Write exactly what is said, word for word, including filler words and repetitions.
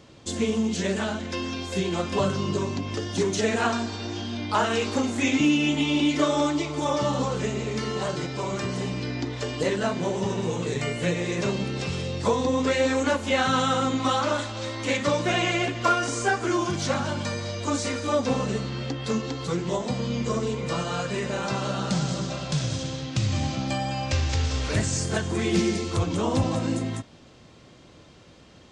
Spingerà fino a quando giungerà ai confini d'ogni cuore, alle porte dell'amore vero, come una fiamma che dove passa brucia, così il tuo amore tutto il mondo invaderà. Resta qui con noi.